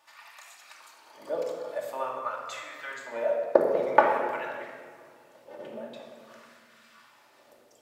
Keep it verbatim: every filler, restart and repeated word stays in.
There you go. I fill out about two-thirds of the way up. You can go ahead and put it there.